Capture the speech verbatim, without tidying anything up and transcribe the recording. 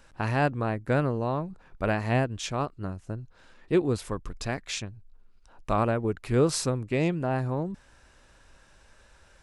I had my gun along, but I hadn't shot nothing. It was for protection. Thought I would kill some game nigh home.